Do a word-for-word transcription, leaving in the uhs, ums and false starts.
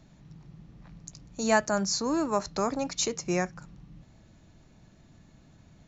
я танцую во вторник в четверг